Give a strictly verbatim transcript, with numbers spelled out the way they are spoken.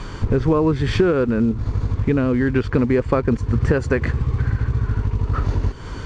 as well as you should, and you know, you're just going to be a fucking statistic.